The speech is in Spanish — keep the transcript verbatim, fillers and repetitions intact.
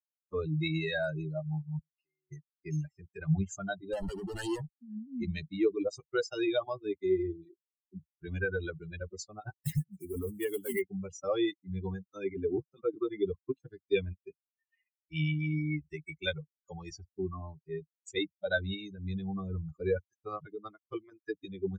todo el día, digamos, que, que la gente era muy fanática del reggaetón allá, mm. y me pilló con la sorpresa, digamos, de que primero era la primera persona de Colombia con la que he conversado y, y me comenta de que le gusta el reggaetón y que lo escucha efectivamente. Y de que, claro, como dices tú, ¿no? que Feid para mí también es uno de los mejores artistas de reggaetón actualmente, tiene como